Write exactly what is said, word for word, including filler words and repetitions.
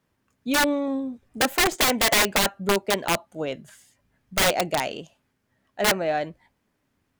Yung the first time that I got broken up with by a guy, alam mo yon,